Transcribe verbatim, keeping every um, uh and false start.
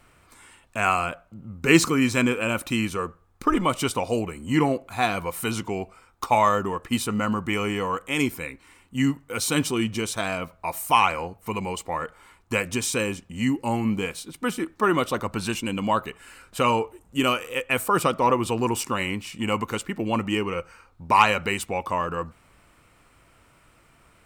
Uh, basically, these N F Ts are pretty much just a holding. You don't have a physical card or a piece of memorabilia or anything. You essentially just have a file, for the most part, that just says you own this. It's pretty, pretty much like a position in the market. So, you know, at, at first I thought it was a little strange, you know, because people want to be able to buy a baseball card or